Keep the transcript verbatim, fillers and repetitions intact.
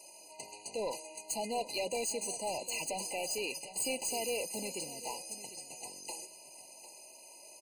또 저녁 여덟 시부터 자정까지 세 차례 보내드립니다.